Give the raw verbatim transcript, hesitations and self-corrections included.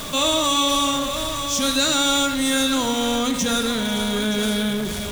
شدم یه نوکر